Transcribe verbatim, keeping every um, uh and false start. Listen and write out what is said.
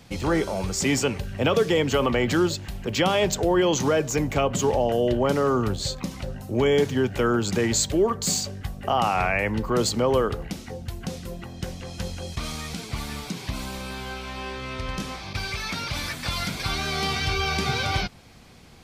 three on the season. In other games on the majors, the Giants, Orioles, Reds, and Cubs were all winners. With your Thursday sports, I'm Chris Miller.